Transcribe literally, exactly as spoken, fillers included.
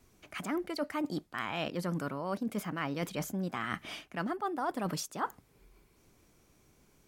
가장 뾰족한 이빨, 이 정도로 힌트 삼아 알려드렸습니다. 그럼 한 번 더 들어보시죠.